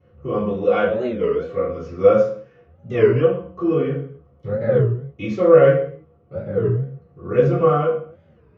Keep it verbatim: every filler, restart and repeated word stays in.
who I, be- I believe are as frontless as us. Daniel Kaluuya, Issa Rae, Riz Ahmed,